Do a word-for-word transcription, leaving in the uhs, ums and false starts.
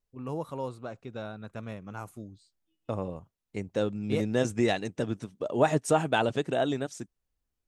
واللي هو خلاص بقى كده انا تمام، انا هفوز. اه، انت من هي الناس دي يعني؟ انت بتبقى واحد صاحبي على فكرة قال لي نفس